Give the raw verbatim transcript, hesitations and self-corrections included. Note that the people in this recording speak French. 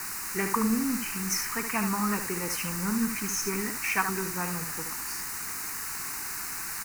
La commune utilise fréquemment l'appellation non officielle Charleval-en-Provence.